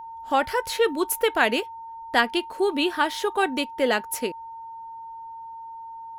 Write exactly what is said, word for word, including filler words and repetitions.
হঠাৎ সে বুঝতে পারে তাকে খুবই হাস্যকর দেখতে লাগছে।